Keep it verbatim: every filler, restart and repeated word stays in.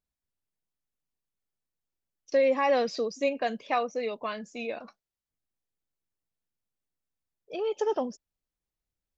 所以它的属性跟跳是有关系的，因为这个东西。